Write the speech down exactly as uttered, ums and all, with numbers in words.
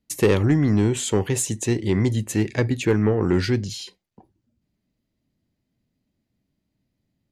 mystères lumineux sont récités et médités habituellement le jeudi.